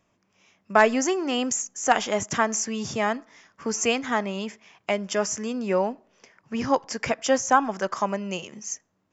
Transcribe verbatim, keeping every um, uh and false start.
by using names such as Tan Swie Hian Hussein Haniff and Joscelin Yeo we hope to capture some of the common names